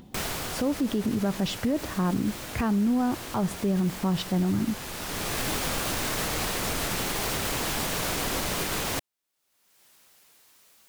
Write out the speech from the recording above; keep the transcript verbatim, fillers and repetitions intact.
Sophie gegenüber verspürt haben, kam nur aus deren Vorstellungen.